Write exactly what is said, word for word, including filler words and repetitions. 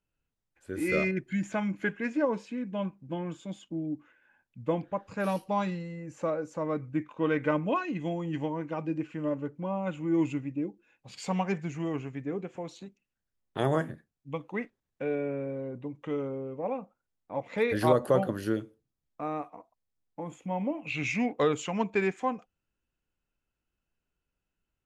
C'est ça. Et puis, ça me fait plaisir aussi dans, dans le sens où, dans pas très longtemps, il- ça, ça va être des collègues à moi. Ils vont, ils vont regarder des films avec moi, jouer aux jeux vidéo. Parce que ça m'arrive de jouer aux jeux vidéo des fois aussi. Ah ouais? Donc, oui. Euh, donc, euh, voilà. Tu Après, joues à quoi comme avant, jeu? à- en ce moment, je joue euh, sur mon téléphone